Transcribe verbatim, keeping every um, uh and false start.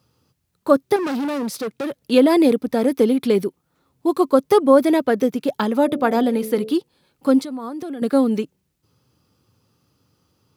కొత్త మహిళా ఇన్స్ట్రక్టర్ ఎలా నేర్పుతారో తెలీట్లేదు. ఒక కొత్త బోధనా పద్ధతికి అలవాటు పడాలనేసరికి కొంచెం ఆందోళనగా ఉంది.